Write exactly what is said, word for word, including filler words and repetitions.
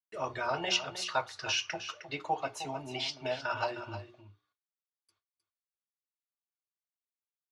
Die organisch-abstrakte Stuckdekoration nicht mehr erhalten.